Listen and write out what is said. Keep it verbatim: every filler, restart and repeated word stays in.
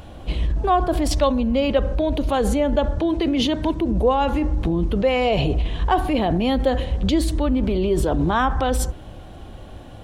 Nota Fiscal Mineira ponto fazenda ponto m g ponto gov ponto b r. A ferramenta disponibiliza mapas